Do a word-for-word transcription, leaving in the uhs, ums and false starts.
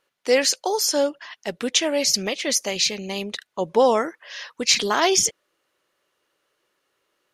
There is also a Bucharest metro station named Obor which lies